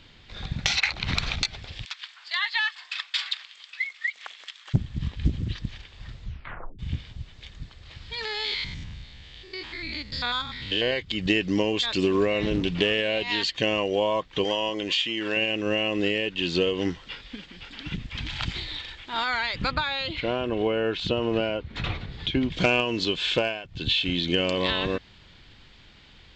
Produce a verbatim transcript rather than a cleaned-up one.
Jackie did most of the running today. I just kind of walked along and she ran around the edges of them. Alright, bye-bye. Trying to wear some of that two pounds of fat that she's got yeah. on her.